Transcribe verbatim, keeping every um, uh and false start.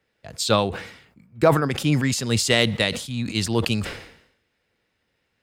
So Governor McKee recently said that he is looking